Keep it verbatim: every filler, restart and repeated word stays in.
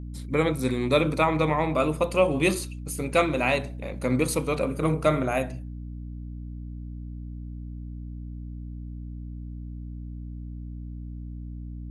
بيراميدز المدرب بتاعهم ده معاهم بقاله فتره وبيخسر، بس مكمل عادي يعني، كان بيخسر بطولات قبل كده ومكمل عادي.